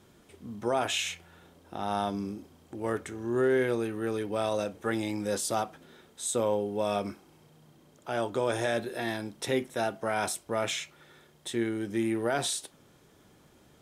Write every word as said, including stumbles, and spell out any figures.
brush um, worked really really well at bringing this up. So um, I'll go ahead and take that brass brush to the rest